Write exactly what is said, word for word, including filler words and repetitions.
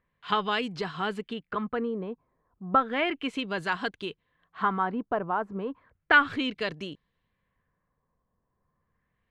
ہوائی جہاز کی کمپنی نے بغیر کسی وضاحت کے ہماری پرواز میں تاخیر کر دی۔